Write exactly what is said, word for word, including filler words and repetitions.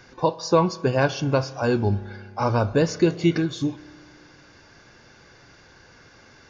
Pop-Songs beherrschen das Album, arabeske Titel suchen